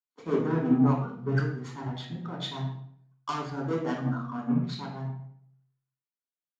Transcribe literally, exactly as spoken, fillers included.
تعدادی نقل به روی سرش می‌پاشد، آزاده درون خانه می‌شود.